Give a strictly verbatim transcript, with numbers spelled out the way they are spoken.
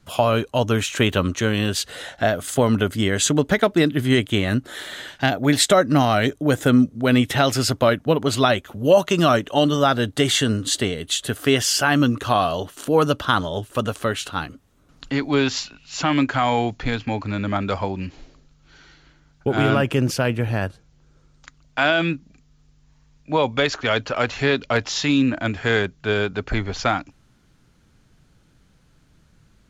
how others treat him during his uh, formative years. So we'll pick up the interview again. Uh, we'll start now with him when he tells us about what it was like walking out onto that audition stage to face Simon Cowell for the panel for the first time. It was Simon Cowell, Piers Morgan and Amanda Holden. What were um, you like inside your head? Um, well, basically, I'd I'd heard, I'd seen and heard the, the previous act.